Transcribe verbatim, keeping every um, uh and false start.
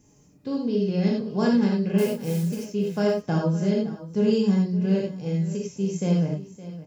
two million one hundred sixty-five thousand three hundred sixty-seven.